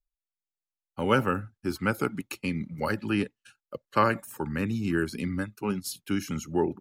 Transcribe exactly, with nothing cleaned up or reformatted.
However, his method became widely applied for many years in mental institutions worldwide.